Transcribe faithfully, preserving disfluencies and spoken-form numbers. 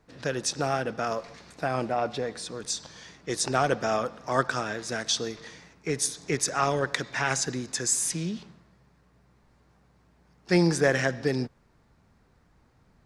that it's not about found objects, or it's it's not about archives. Actually, it's it's our capacity to see things that have been